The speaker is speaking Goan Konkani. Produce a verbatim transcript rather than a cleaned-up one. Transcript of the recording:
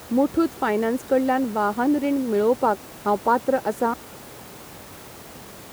मुठूत फायनान्स कडल्यान वाहन रीण मेळोवपाक हांव पात्र आसां?